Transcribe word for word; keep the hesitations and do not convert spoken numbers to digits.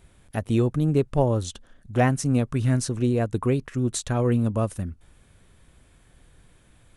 At the opening they paused, glancing apprehensively at the great roots towering above them.